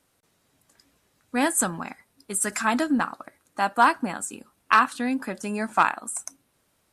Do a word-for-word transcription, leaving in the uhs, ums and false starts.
Ransomware is the kind of malware that blackmails you after encrypting your files.